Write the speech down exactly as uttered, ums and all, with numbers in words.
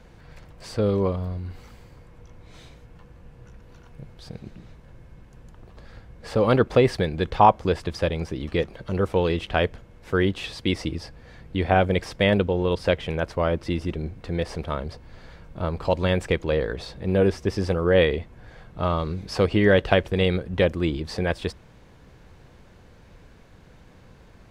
So, um, so under placement, the top list of settings that you get under foliage type for each species, you have an expandable little section. That's why it's easy to, to miss sometimes, um, called landscape layers. And notice this is an array. Um, so here I typed the name dead leaves, and that's just